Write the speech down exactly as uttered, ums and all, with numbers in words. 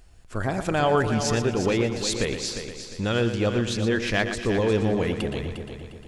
For half an hour he sent it away into space, none of the others in their shacks below him awakening.